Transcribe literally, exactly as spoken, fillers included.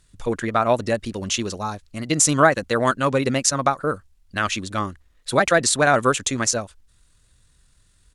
poetry about all the dead people when she was alive, and it didn't seem right that there weren't nobody to make some about her, now she was gone. So I tried to sweat out a verse or two myself.